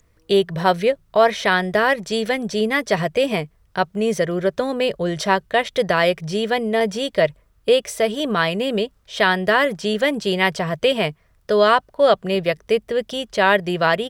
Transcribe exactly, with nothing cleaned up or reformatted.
एक भव्य और शानदार जीवन जीना चाहते हैं, अपनी ज़रूरतों में उलझा कष्टदायक जीवन न जीकर, एक सही मायने में शानदार जीवन जीना चाहते हैं, तो आपको अपने व्यक्तित्व की चारदीवारी